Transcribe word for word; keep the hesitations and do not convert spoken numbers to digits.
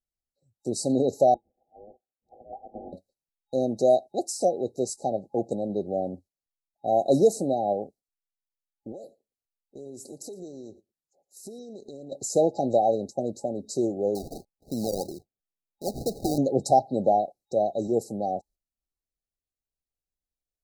through some of your thoughts. And uh, let's start with this kind of open-ended one. Uh, a year from now, what is, let's say the theme in Silicon Valley in twenty twenty-two was humility. What's the theme that we're talking about uh, a year from now?